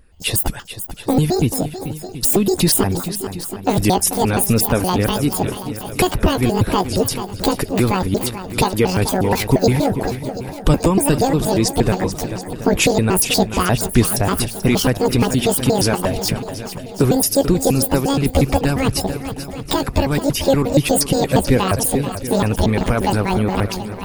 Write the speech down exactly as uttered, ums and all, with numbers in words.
Не верите? Судите сами. В детстве нас наставляли родители. Как правильно ходить, как говорить, как держать ложку и вилку. Потом садился педагог. Учили нас читать, писать, решать математические задачи. В институте наставляли преподаватели. Как проводить хирургические операции. Я, например, по образованию врач.